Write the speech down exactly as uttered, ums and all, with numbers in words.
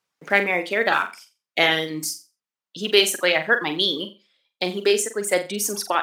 primary care doc, and he basically, I hurt my knee, and he basically said, do some squats